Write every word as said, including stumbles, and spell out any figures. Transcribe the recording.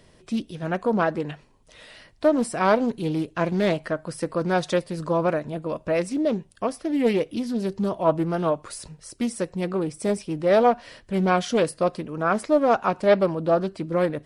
Ti Ivana Komadina. Thomas Arne ili Arne, kako se kod nas često izgovara njegovo prezime, ostavio je izuzetno obiman opus. Spisak njegovih scenskih dela premašuje stotinu naslova, a treba mu dodati brojne